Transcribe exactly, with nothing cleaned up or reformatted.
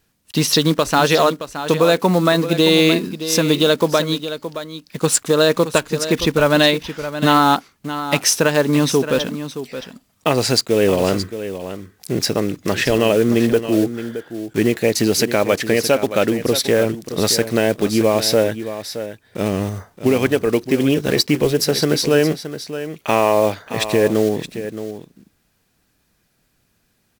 v té střední pasáži, ale to byl jako moment, kdy jsem viděl jako Baník jako skvěle jako takticky připravený na extraherního soupeře. A zase skvělý Valem. Ten se tam našel na levém wingbacku, vynikající zasekávačka, něco jako Kadu prostě, zasekne, podívá se, uh, bude hodně produktivní tady z té pozice, si myslím. A ještě jednou